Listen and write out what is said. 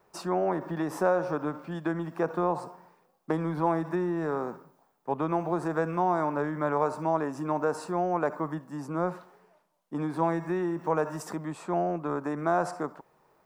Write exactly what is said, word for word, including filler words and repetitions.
Et puis les sages, depuis deux mille quatorze, ben, ils nous ont aidés euh, pour de nombreux événements, et on a eu malheureusement les inondations, la covid dix-neuf. Ils nous ont aidés pour la distribution de, des masques.